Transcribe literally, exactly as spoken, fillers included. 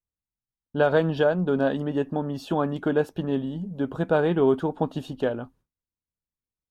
La reine Jeanne donna immédiatement mission à Nicola Spinelli de préparer le retour pontifical.